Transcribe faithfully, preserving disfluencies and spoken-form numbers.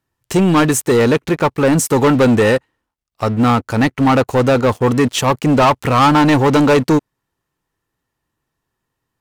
Thing ಮಾಡಿಸ್ದೆ electric appliances ತಗೊಂಡ್ಬಂದೆ. ಅದ್ನ connect ಮಾಡಕ್ ಹೋದಾಗ ಹೊಡ್ದಿದ್ ಶಾಕಿಂದ ಪ್ರಾಣನೇ ಹೋದಂಗಾಯ್ತು.